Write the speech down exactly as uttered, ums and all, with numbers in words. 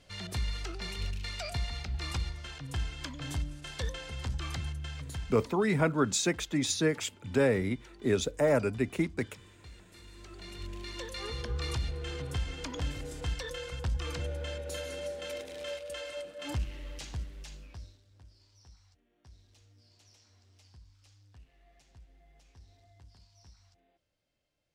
The three hundred sixty-sixth day is added to keep the